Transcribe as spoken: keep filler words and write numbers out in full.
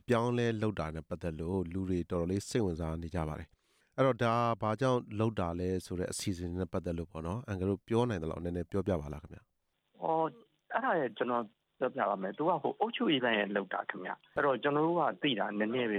ပြောင်းလဲလောက်တာနဲ့ပတ်သက်လို့လူတွေတော်တော်လေးစိတ်ဝင်စားနေကြပါတယ်အဲ့တော့ဒါဘာကြောင့်လောက်တာလဲဆိုတဲ့အစီအစဉ်နဲ့ပတ်သက်လို့ပေါ့နော်အန်ကယ်တို့ပြောနိုင်တယ်လို့နည်းနည်းပြောပြပါလားခင်ဗျအော်အဲ့ဒါရဲ့ကျွန်တော်ပြောပြပါမယ်သူကဟိုအုတ်ချုပ်ရေးပိုင်းရဲ့လောက်တာခင်ဗျအဲ့တော့ကျွန်တော်တို့ကသိတာနည်းနည်းပဲ